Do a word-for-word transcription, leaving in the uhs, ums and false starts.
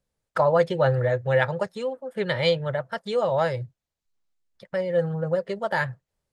Coi qua chứ ngoài ngoài, ngoài rạp không có chiếu phim này, ngoài rạp hết chiếu rồi, chắc phải lên lên web kiếm quá ta.